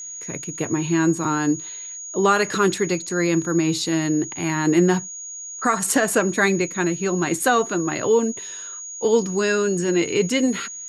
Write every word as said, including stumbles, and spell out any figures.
I could get my hands on. A lot of contradictory information. And in the process, I'm trying to kind of heal myself and my own old wounds. And it, it didn't